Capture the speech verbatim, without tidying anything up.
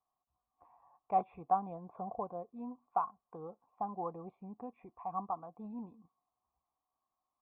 该曲当年曾获得英法德三国流行歌曲排行榜的第一名。